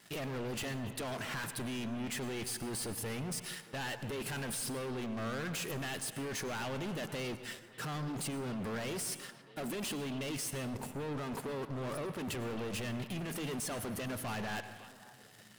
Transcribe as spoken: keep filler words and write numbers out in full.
and religion don't have to be mutually exclusive things, that they kind of slowly merge, and that spirituality that they've come to embrace eventually makes them quote-unquote more open to religion, even if they didn't self-identify that